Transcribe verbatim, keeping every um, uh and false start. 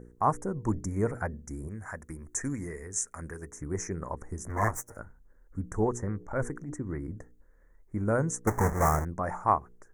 After Budīr ad-Din had been two years under the tuition of his master, who taught him perfectly to read, he learns the Quran by heart